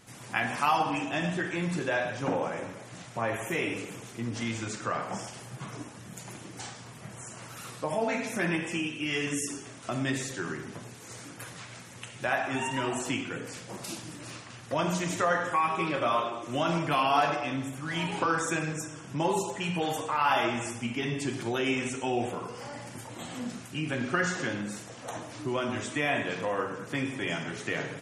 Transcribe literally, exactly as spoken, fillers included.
and how we enter into that joy by faith in Jesus Christ. The Holy Trinity is a mystery. That is no secret. Once you start talking about one God in three persons, most people's eyes begin to glaze over. Even Christians who understand it or think they understand it.